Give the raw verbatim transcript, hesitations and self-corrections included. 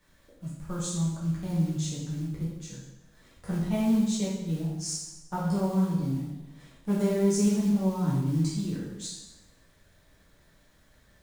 of personal companionship in the picture. Companionship, yes, of delight in it, for there is even delight in tears.